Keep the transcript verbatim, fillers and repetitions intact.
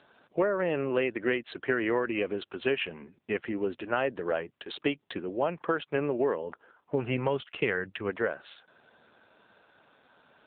Wherein lay the great superiority of his position if he was denied the right to speak to the one person in the world whom he most cared to address?